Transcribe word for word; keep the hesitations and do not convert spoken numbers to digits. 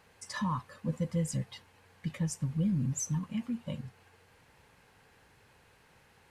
Talk with the desert, because the winds know everything.